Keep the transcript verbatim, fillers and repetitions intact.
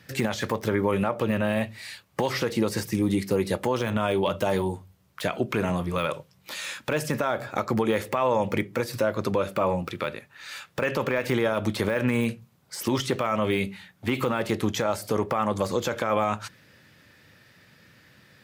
Všetky naše potreby boli naplnené, pošle ti do cesty ľudí, ktorí ťa požehnajú a dajú ťa úplne na nový level. Presne tak, ako boli aj v Pavlovom, presne tak, ako to bolo aj v Pavlovom prípade. Preto, priatelia, buďte verní, slúžte Pánovi, vykonajte tú časť, ktorú Pán od vás očakáva.